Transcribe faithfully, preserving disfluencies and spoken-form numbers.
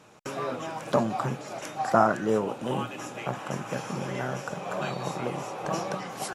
Tongkhat tla lio i a ka bek mi naal kan kha lei taktak a si.